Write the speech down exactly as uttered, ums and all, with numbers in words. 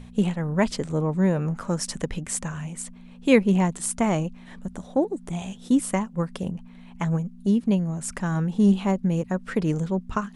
He had a wretched little room close to the pigsties. Here he had to stay, but the whole day he sat working, and when evening was come he had made a pretty little pot